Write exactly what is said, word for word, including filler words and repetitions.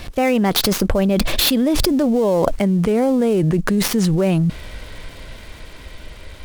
Very much disappointed, she lifted the wool, and there lay the goose's wing.